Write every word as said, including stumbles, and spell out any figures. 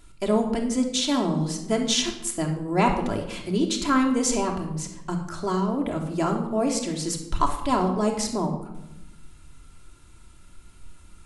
It opens its shelves, then shuts them rapidly, and each time this happens, a cloud of young oysters is puffed out like smoke.